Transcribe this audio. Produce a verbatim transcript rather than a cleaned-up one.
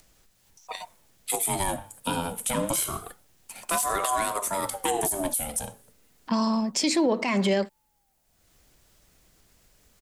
就觉得呃这样不好，但是我另外一个朋友他并不这么觉得。哦，其实我感觉